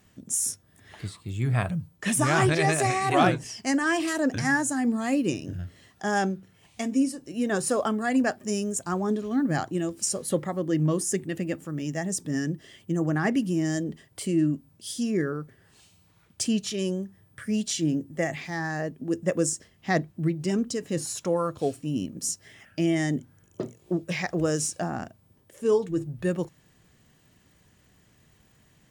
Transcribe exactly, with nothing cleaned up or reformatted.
Because you had them. Because yeah. I just had right. them. And I had them as I'm writing. Yeah. Um, and these, you know, so I'm writing about things I wanted to learn about, you know, so, so probably most significant for me, that has been, you know, when I began to hear teaching, preaching that had, that was, had redemptive historical themes and was uh, filled with biblical